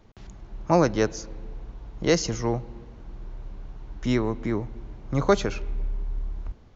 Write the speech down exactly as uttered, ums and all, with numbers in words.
Молодец. Я сижу. Пиво пью. Не хочешь?